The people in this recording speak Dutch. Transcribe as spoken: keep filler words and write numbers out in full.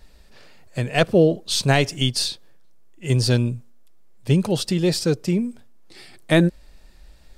En Apple snijdt iets in zijn winkelstylisten team. En